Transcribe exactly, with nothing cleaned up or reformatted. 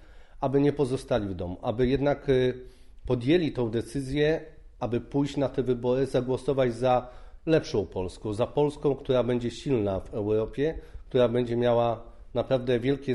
aby nie pozostali w domu, aby jednak podjęli tą decyzję, aby pójść na te wybory, zagłosować za lepszą Polską, za Polską, która będzie silna w Europie, która będzie miała naprawdę wielkie